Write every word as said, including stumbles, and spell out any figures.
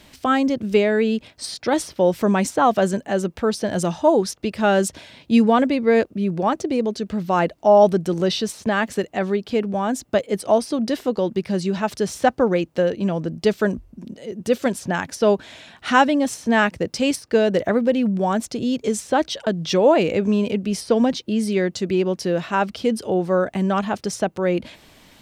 find it very stressful for myself as an as a person, as a host, because you want to be you want to be able to provide all the delicious snacks that every kid wants, but it's also difficult because you have to separate the you know the different different snacks. So having a snack that tastes good, that everybody wants to eat, is such a joy. I mean, it'd be so much easier to be able to have kids over and not have to separate